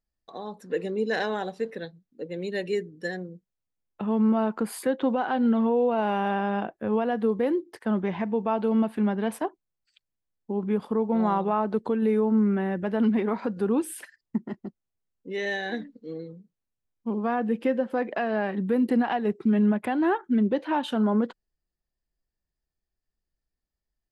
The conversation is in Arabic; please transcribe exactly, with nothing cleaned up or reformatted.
اه تبقى جميلة قوي على فكرة، تبقى جميلة جدا. هما قصته بقى ان هو ولد وبنت كانوا بيحبوا بعض هما في المدرسة، وبيخرجوا مع اه بعض كل يوم بدل ما يروحوا الدروس. ياه. مم. وبعد كده فجأة البنت نقلت من مكانها من بيتها عشان مامتها